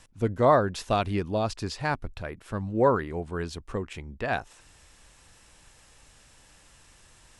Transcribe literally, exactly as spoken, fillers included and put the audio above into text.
The guards thought he had lost his appetite from worry over his approaching death.